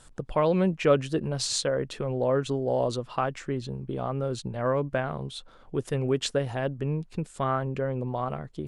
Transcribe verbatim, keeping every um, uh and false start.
the Parliament judged it necessary to enlarge the laws of high treason beyond those narrow bounds within which they had been confined during the monarchy.